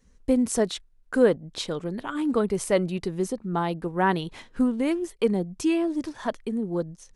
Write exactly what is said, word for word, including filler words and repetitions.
been such good children that I'm going to send you to visit my granny, who lives in a dear little hut in the woods.